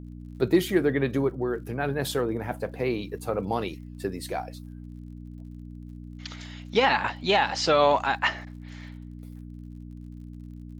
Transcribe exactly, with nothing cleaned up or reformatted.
But this year they're going to do it where they're not necessarily going to have to pay a ton of money to these guys. Yeah, yeah. So I,